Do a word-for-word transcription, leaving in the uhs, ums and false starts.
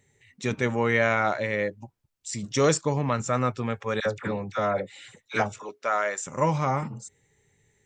Yo te voy a, eh, si yo escojo manzana, tú me podrías preguntar, ¿la fruta es roja?